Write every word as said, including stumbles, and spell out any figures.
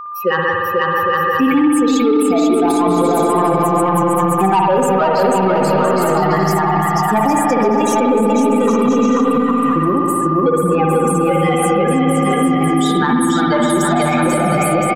Schwanz von der Fuß